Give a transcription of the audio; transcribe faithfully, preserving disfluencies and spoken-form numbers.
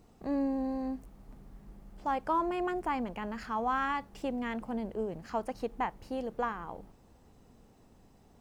อืมพลอยก็ไม่มั่นใจเหมือนกันนะคะว่าทีมงานคนอื่นๆเขาจะคิดแบบพี่หรือเปล่า